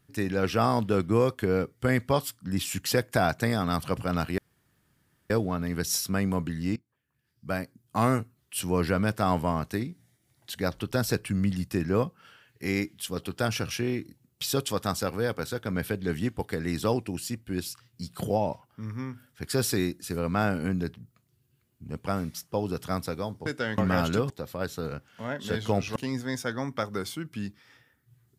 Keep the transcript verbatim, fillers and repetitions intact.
T'es le genre de gars que, peu importe les succès que tu as atteints en entrepreneuriat ou en investissement immobilier, ben un, tu ne vas jamais t'en vanter. Tu gardes tout le temps cette humilité-là et tu vas tout le temps chercher... Puis ça, tu vas t'en servir après ça comme effet de levier pour que les autres aussi puissent y croire. Mm-hmm. Fait que ça, c'est, c'est vraiment une de... de prendre une petite pause de trente secondes pour ce moment-là, te faire ce, ouais, ce comp... quinze à vingt secondes par-dessus, puis